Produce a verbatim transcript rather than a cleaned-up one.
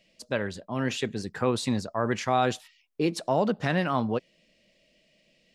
better? Is it ownership? Is it coasting? Is it arbitrage? It's all dependent on what